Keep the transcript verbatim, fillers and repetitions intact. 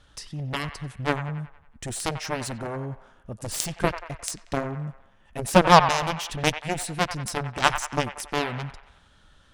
Did he not have known, two centuries ago, of the secret exit dome, and somehow managed to make use of it in some ghastly experiment?